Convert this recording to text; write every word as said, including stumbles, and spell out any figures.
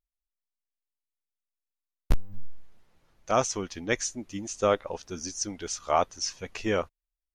Das sollte nächsten Dienstag auf der Sitzung des Rates Verkehr